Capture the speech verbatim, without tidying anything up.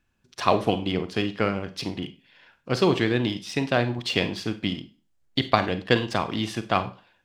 嘲讽你有这一个经历，而是我觉得你现在目前是比一般人更早意识到